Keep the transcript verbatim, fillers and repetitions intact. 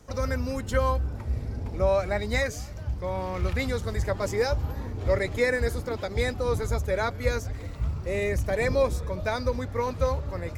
Perdonen mucho lo, la niñez con los niños con discapacidad, lo requieren esos tratamientos, esas terapias. Eh, estaremos contando muy pronto con el